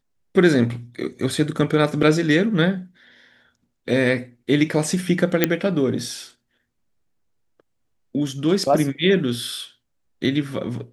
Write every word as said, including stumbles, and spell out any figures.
Por exemplo, eu, eu sei do Campeonato Brasileiro, né? É, ele classifica para Libertadores. Os dois Clássico. primeiros, ele va-